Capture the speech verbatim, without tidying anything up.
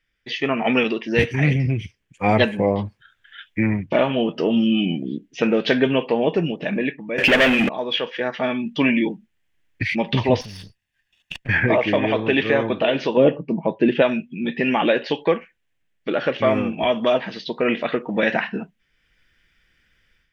مفيش فينا، انا عمري ما دقت زيه في حياتي بجد. عارفه. مم. فاهم؟ وتقوم سندوتشات جبنه بطماطم وتعمل لي كوبايه لبن اقعد اشرب فيها، فاهم؟ طول اليوم ما بتخلص. عارفه بحط كبير لي فيها، كنت فاهم. عيل صغير كنت بحط لي فيها مئتين معلقه سكر في الاخر، آه. فاهم؟ اقعد بقى الحس السكر اللي في اخر الكوبايه تحت ده.